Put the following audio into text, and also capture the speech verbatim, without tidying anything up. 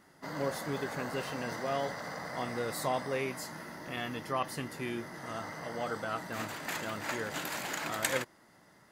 more smoother transition as well on the saw blades, and it drops into uh, a water bath down down here. Uh, every